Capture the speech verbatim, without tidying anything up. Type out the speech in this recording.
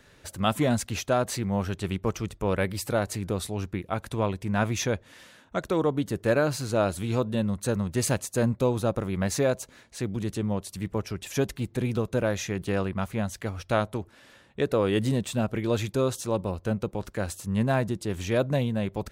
Mafiánsky štát si môžete vypočuť po registrácii do služby Aktuality navyše. Ak to urobíte teraz za zvýhodnenú cenu desať centov za prvý mesiac, si budete môcť vypočuť všetky tri doterajšie diely Mafiánskeho štátu. Je to jedinečná príležitosť, lebo tento podcast nenájdete v žiadnej inej podcastovej